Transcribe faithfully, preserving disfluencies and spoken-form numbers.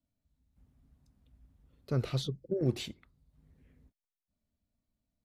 但它是固体。